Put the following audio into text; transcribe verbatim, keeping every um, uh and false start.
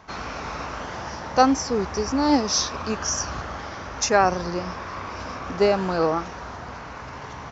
танцуй ты знаешь x чарли d'amelio